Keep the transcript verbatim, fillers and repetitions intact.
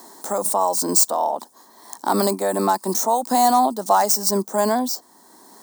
profiles installed. I'm going to go to my control panel, devices and printers.